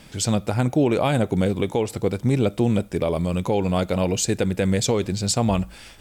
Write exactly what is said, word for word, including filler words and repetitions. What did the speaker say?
Se sanoi, että hän kuuli aina, kun me tuli koulusta kotiin, että millä tunnetilalla me olin koulun aikana ollut siitä, miten me soitin sen saman